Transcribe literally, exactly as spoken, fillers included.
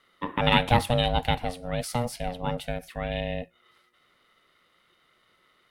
I mean, I guess when you look at his recents, he has one, two, three,